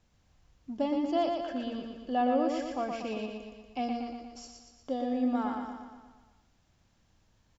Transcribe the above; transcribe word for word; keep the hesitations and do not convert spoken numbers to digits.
Benzac Cream, La Roche-Posay, and Sterimar.